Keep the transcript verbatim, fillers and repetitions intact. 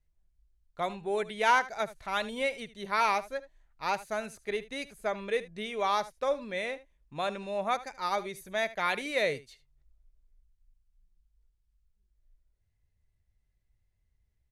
कम्बोडियाक स्थानीय इतिहास आ संस्कृतिक समृद्धि वास्तवमे मनमोहक आ विस्मयकारी अछि।